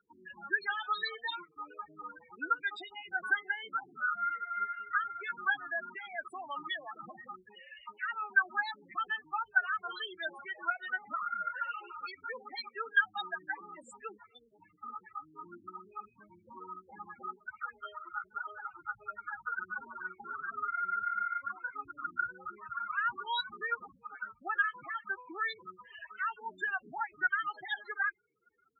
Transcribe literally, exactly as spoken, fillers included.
Do y'all believe that? Look at your neighbor, say, neighbor, I'm getting ready to dance for a miracle. I don't know where it's coming from, but I believe it's getting ready to come. If you can't do nothing but make you stupid. I want you, when I count to three, I want you to point to my